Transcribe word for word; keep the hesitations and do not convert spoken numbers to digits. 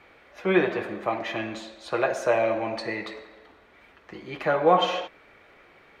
through the different functions. So let's say I wanted the eco wash.